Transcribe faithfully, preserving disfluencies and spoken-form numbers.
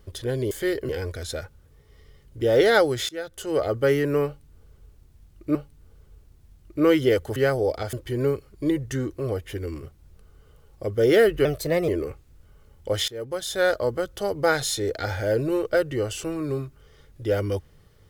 Ntena ne fe me ankasa. Biaye a wohyia to abayi no no no ye kofia wɔ afempinu ne du nwɔtwe no mu. Ɔbɛyɛ adwa ntena ne no. Ɔhyɛ bɔ sɛ ɔbɛtɔ baase ahanu aduoson num de ama